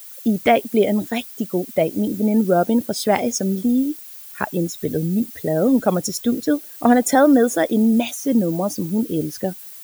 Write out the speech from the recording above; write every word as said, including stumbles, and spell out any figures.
I dag bliver en rigtig god dag. Min veninde Robin fra Sverige, som lige har indspillet ny plade. Hun kommer til studiet, og hun har taget med sig en masse numre, som hun elsker.